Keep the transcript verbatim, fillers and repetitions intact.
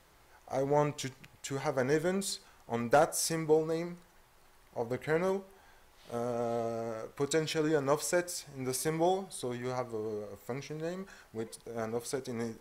I want to, to have an event on that symbol name of the kernel, uh, potentially an offset in the symbol, so you have a, a function name with an offset in,